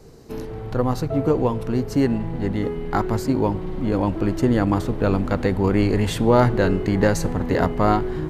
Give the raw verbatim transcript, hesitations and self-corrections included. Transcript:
Termasuk juga uang pelicin. Jadi apa sih uang ya uang pelicin yang masuk dalam kategori riswah dan tidak, seperti apa